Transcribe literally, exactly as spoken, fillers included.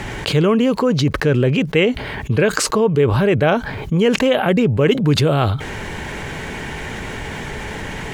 ᱠᱷᱮᱞᱳᱰᱤᱭᱟᱹ ᱠᱚ ᱡᱤᱛᱠᱟᱹᱨ ᱞᱟᱹᱜᱤᱫ ᱛᱮ ᱰᱨᱟᱜᱽᱥ ᱠᱚ ᱵᱮᱣᱦᱟᱨ ᱮᱫᱟ ᱧᱮᱞᱛᱮ ᱟᱹᱰᱤ ᱵᱟᱹᱲᱤᱡ ᱵᱩᱡᱷᱟᱹᱜᱼᱟ ᱾